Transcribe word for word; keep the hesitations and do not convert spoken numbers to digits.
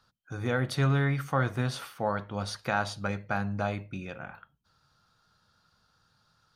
The artillery for this fort was cast by Panday Pira.